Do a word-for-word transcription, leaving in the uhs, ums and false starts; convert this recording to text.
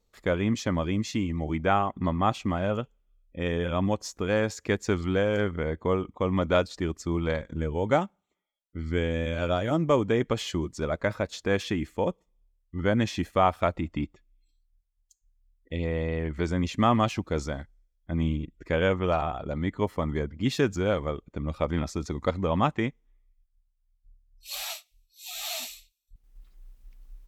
מחקרים שמראים שהיא מורידה ממש מהר רמות סטרס, קצב לב וכל כל מדד שתרצו ל, לרוגע. והרעיון בה הוא די פשוט, זה לקחת שתי שאיפות ונשיפה אחת איטית. וזה נשמע משהו כזה. אני אתקרב למיקרופון וידגיש את זה, אבל אתם לא חייבים לעשות את זה כל כך דרמטי.